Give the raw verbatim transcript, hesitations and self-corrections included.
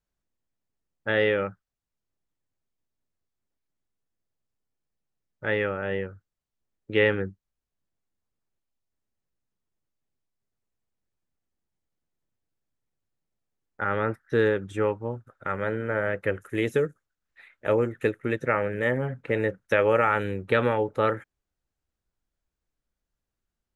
ايوه ايوه ايوه. جامد. عملت بجافا، عملنا كالكوليتر. اول كالكوليتر عملناها كانت عبارة عن جمع وطرح.